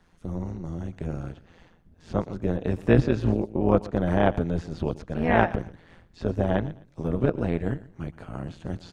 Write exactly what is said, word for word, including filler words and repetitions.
Oh my God. Something's gonna, if this is w what's gonna happen, this is what's gonna yeah. happen. So then, a little bit later, my car starts